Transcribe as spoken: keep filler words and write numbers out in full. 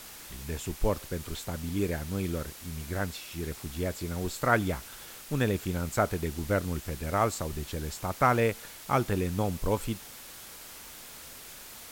de suport pentru stabilirea noilor imigranți și refugiați în Australia, unele finanțate de guvernul federal sau de cele statale, altele non-profit,